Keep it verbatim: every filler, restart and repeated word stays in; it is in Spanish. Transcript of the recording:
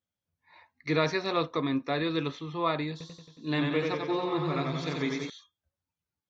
Gracias a los comentarios de los usuarios, la empresa pudo mejorar sus servicios.